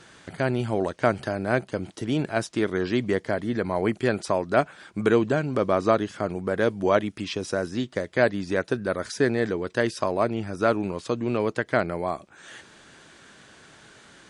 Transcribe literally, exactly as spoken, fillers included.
ەکانی هەوڵەکانتانە کەمترین ئاستی ڕێژەی بێکاری لە ماوەی پێنج ساڵدا برەودان بە بازاری خانوبەرە بواری پیشەسازی کە کاری زیاتر دەرەخسێنێ لە وەتای ساڵانی هەزار و نۆسەد و نەوەتەکانەوە.